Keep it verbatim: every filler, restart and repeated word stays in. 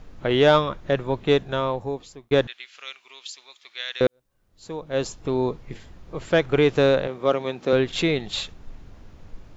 A young advocate now hopes to get the different groups to work together so as to effect greater environmental change.